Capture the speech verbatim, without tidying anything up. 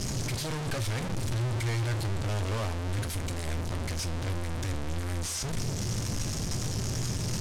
que quiero un café, tengo que ir a comprarlo a una cafetería porque simplemente no es